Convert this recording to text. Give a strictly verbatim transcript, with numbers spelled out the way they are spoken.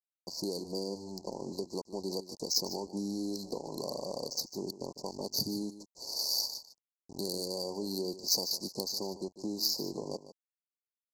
elle-même, dans le développement des applications mobiles, dans la sécurité informatique. Et euh, oui, des certifications de plus dans la